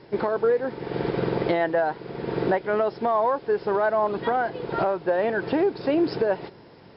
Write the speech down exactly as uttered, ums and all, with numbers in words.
carburetor and uh, making a little small orifice right on the front of the inner tube seems to